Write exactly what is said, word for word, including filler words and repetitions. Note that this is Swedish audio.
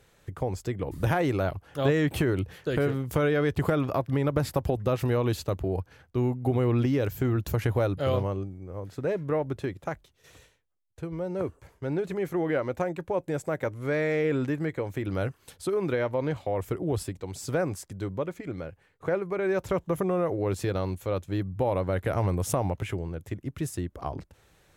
konstig LOL. Det här gillar jag. Ja. Det är ju kul. Är för, kul. För jag vet ju själv att mina bästa poddar som jag lyssnar på, då går man ju och ler fult för sig själv. Ja. När man, ja, så det är bra betyg. Tack. Tummen upp. Men nu till min fråga. Med tanke på att ni har snackat väldigt mycket om filmer, så undrar jag vad ni har för åsikt om svenskdubbade filmer. Själv började jag tröttna för några år sedan för att vi bara verkar använda samma personer till i princip allt.